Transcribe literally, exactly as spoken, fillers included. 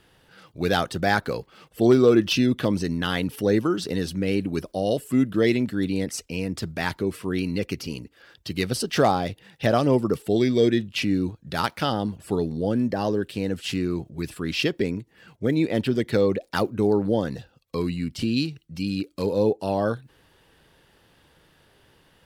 Without tobacco, Fully Loaded Chew comes in nine flavors and is made with all food-grade ingredients and tobacco-free nicotine. To give us a try, head on over to fully loaded chew dot com for a one dollar can of chew with free shipping when you enter the code outdoor one, O U T D O O R.